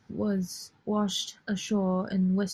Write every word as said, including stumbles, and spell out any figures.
was washed ashore in West